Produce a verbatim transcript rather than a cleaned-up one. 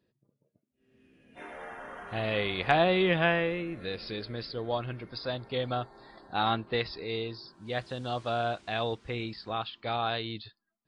Hey, hey, hey, this is Mister one hundred percent Gamer, and this is yet another L P slash guide